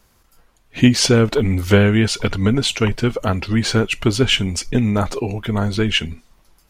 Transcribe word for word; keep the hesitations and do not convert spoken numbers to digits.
He served in various administrative and research positions in that organization.